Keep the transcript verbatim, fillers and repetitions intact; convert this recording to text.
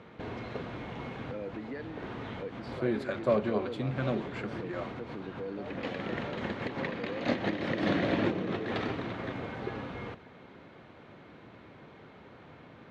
所以才造就了今天的我是不一样。